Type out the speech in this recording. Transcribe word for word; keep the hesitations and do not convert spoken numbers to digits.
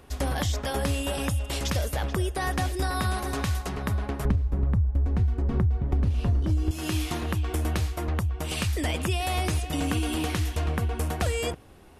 То, что есть, что забыто давно. И надеюсь, и